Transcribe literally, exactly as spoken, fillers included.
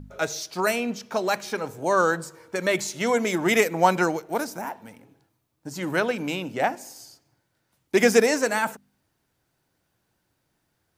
a strange collection of words that makes you and me read it and wonder, what does that mean? Does he really mean yes? Because it is an affirmation.